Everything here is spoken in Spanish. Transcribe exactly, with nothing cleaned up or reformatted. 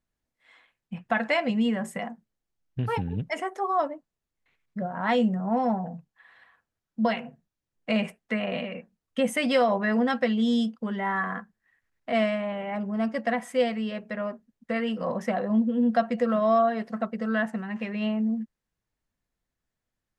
Es parte de mi vida, o sea, bueno, Ujú. ese es tu hobby. Yo, ay, no. Bueno, este, qué sé yo, veo una película, eh, alguna que otra serie, pero te digo, o sea, veo un, un capítulo hoy, otro capítulo la semana que viene.